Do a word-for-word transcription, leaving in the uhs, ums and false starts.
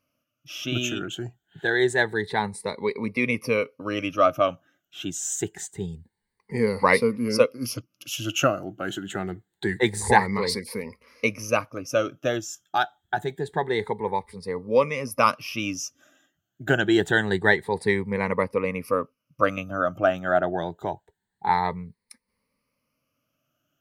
She, maturity. There is every chance that we, we do need to really drive home. She's sixteen. Yeah, right. So, yeah, so it's a, she's a child basically trying to do exactly, quite a massive thing. Exactly. So there's, I, I think there's probably a couple of options here. One is that she's going to be eternally grateful to Milena Bertolini for bringing her and playing her at a World Cup. Um,